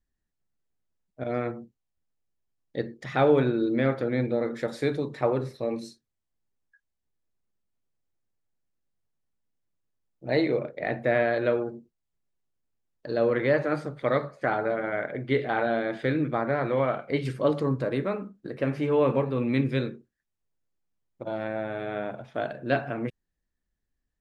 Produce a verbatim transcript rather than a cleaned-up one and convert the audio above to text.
آه. اتحول مية وتمانين درجة، شخصيته اتحولت خالص. ايوه يعني انت لو لو رجعت مثلا اتفرجت على جي... على فيلم بعدها اللي هو ايج اوف الترون تقريبا، اللي كان فيه هو برضه المين فيلن. ف... فلا